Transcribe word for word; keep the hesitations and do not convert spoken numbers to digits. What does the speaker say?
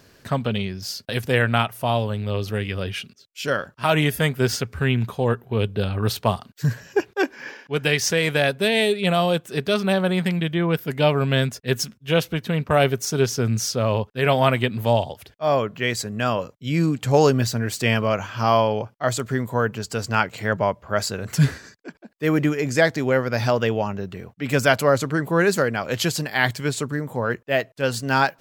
companies if they are not following those regulations. Sure. How do you think the Supreme Court would uh, respond? Would they say that they, you know, it it doesn't have anything to do with the government? It's just between private citizens, so they don't want to get involved. Oh, Jason, no. You totally misunderstand about how our Supreme Court just does not care about precedent. They would do exactly whatever the hell they wanted to do, because that's what our Supreme Court is right now. It's just an activist Supreme Court that does not